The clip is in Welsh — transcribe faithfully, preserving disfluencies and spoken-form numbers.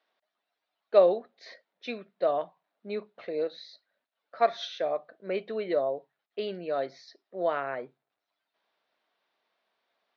Gowt, jiwdo, niwclews, corsiog, meudwyol, einioes, bwâu.